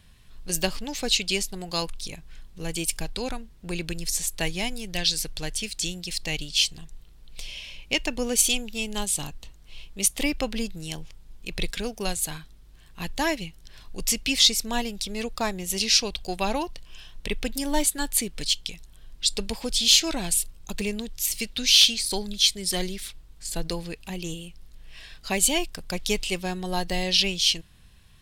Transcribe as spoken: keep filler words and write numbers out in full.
вздохнув о чудесном уголке, владеть которым были бы не в состоянии, даже заплатив деньги вторично. Это было семь дней назад. Мистрей побледнел и прикрыл глаза, а Тави, уцепившись маленькими руками за решетку ворот, приподнялась на цыпочки, чтобы хоть еще раз оглянуть цветущий солнечный залив Садовой аллеи. Хозяйка, кокетливая молодая женщина,